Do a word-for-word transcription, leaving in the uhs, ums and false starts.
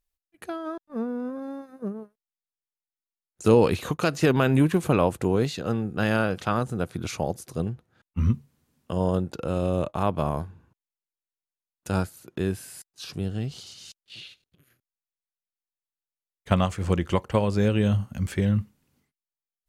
So, ich gucke gerade hier meinen YouTube-Verlauf durch und naja, klar sind da viele Shorts drin. Mhm. Und, äh, aber das ist schwierig. Ich kann nach wie vor die Clock Tower Serie empfehlen.